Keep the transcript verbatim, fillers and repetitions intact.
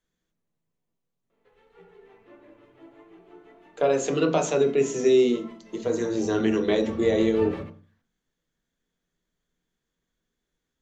Cara, semana passada eu precisei ir fazer uns exames no médico e aí eu